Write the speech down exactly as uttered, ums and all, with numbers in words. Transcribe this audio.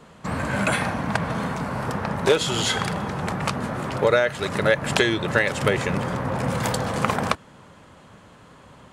This is what actually connects to the transmission.